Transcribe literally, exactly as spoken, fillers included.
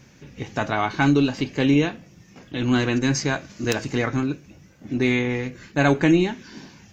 está trabajando en la Fiscalía, en una dependencia de la Fiscalía Regional de la Araucanía,